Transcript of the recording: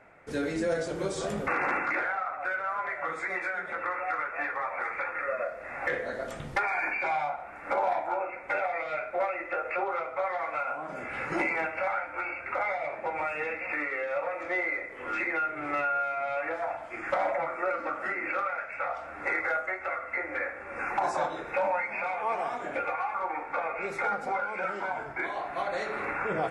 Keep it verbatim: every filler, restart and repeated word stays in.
Dywizja Extra Plus? Ja, dynamik Dywizja Extra Plus przelecieli was. Nästa Nova Plus peale kvaliteet suurelt parane. Nii et kahekümne ka, kui ma ei eksi, on nii. Siin on jah, raport lõpeb viis üheksa. Ei pea pikalt kinni. Aga sooviks saada, et on arvud ka kuues